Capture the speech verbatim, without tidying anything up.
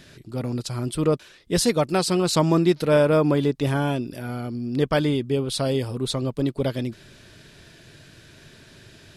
गराउन चाहन्छु र यसै घटनासँग सम्बन्धित रहेर मैले त्यहाँ नेपाली व्यवसायीहरूसँग पनि कुराकानी